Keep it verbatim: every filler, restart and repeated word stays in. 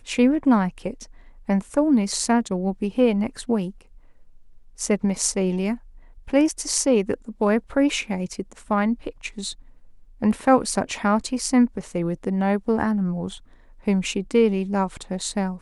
She would like it, and Thorny's saddle will be here next week," said Miss Celia, pleased to see that the boy appreciated the fine pictures, and felt such hearty sympathy with the noble animals whom she dearly loved herself.